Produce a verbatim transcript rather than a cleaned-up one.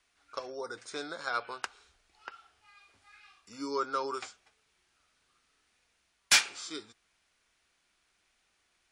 Because what will tend to happen, you will notice shit.